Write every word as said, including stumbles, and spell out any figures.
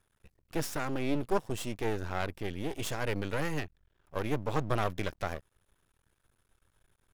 کہ سامعین کو خوشی کے اظہار کے لیے اشارے مل رہے ہیں اور یہ بہت بناوٹی لگتا ہے۔